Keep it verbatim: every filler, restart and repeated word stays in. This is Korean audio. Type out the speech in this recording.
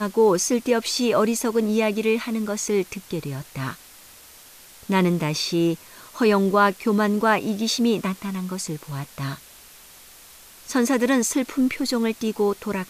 하고 쓸데없이 어리석은 이야기를 하는 것을 듣게 되었다. 나는 다시 허영과 교만과 이기심이 나타난 것을 보았다. 선사들은 슬픈 표정을 띠고 돌아가